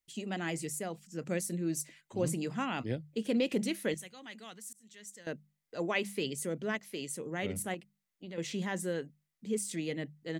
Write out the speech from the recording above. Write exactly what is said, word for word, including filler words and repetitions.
humanize yourself to the person who's causing mm-hmm. you harm, yeah. it can make a difference. Like, oh my God, this isn't just a, a white face or a black face, or right? Yeah. It's like, you know, she has a history and a, and